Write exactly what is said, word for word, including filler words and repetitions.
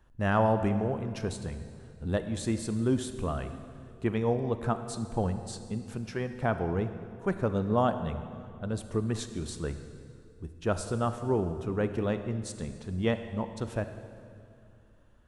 Now I'll be more interesting and let you see some loose play, giving all the cuts and points, infantry and cavalry, quicker than lightning and as promiscuously, with just enough rule to regulate instinct and yet not to fet.